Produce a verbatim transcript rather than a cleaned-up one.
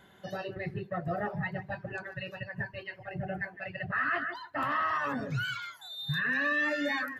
Kembali resiko dorong hajamkan ke belakang, terima dengan santainya kembali sodorkan kembali ke depan. Tor. Hayang